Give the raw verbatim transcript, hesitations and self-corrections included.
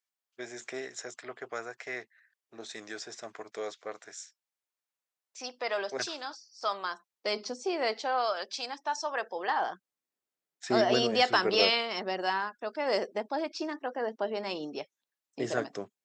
Pues es que, ¿sabes qué es lo que pasa? Que los indios están por todas partes. Sí, pero los Bueno, chinos son más. De hecho, sí, de hecho, China está sobrepoblada. sí, O- bueno, India eso es verdad. también, es verdad. Creo que de- después de China, creo que después viene India, sinceramente. Exacto.